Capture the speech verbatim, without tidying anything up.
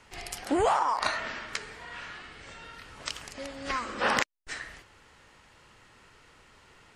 哇！